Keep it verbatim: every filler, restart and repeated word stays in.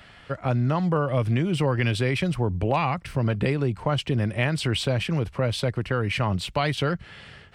A number of news organizations were blocked from a daily question and answer session with Press Secretary Sean Spicer.